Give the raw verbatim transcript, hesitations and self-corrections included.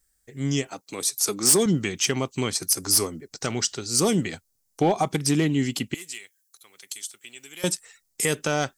не относится к зомби, чем относится к зомби. Потому что зомби, по определению Википедии, кто мы такие, чтобы ей не доверять, это